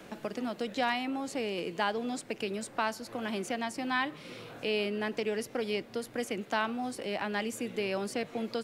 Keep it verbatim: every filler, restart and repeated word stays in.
Porque nosotros ya hemos eh, dado unos pequeños pasos con la Agencia Nacional. En anteriores proyectos presentamos eh, análisis de once puntos